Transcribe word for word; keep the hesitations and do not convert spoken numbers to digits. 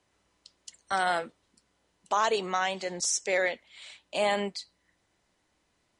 uh, body, mind, and spirit. And